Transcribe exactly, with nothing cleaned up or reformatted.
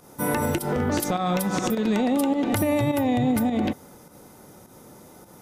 सांस लेते हैं